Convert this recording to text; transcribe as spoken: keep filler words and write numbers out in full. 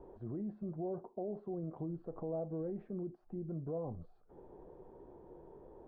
His recent work also includes a collaboration with Stephen Brahms.